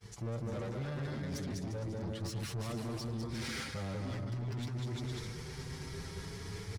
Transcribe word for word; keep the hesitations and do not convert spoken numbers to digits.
Дорогая, если ты научился флагман,